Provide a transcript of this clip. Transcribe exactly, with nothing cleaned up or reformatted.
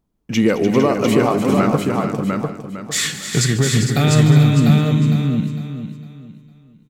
Did you get over you that? If you have to remember, if you have to remember, remember. That's a good question. Um, um,